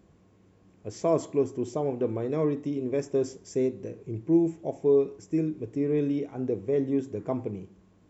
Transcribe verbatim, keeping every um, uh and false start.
a source close to some of the minority investors said the improved offer still materially undervalues the company